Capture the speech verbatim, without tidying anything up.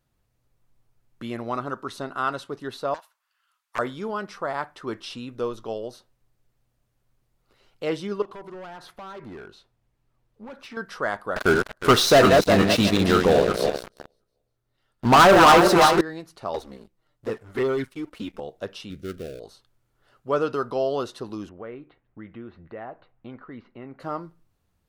Being one hundred percent honest with yourself, are you on track to achieve those goals? As you look over the last five years, what's your track record for setting and achieving your goals? My life's experience tells me that very few people achieve their goals. Whether their goal is to lose weight, reduce debt, increase income,